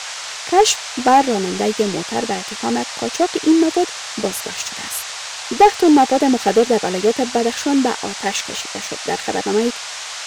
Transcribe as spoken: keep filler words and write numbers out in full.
کشف بر رانندگی موتر و اتهام قاچاق این مواد بازداشت شده است. ده تن مواد مخدر در ولایت بدخشان به آتش کشیده شد. در خبرنامه